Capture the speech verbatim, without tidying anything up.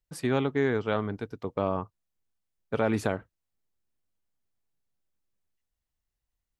parecido a lo que realmente te toca realizar.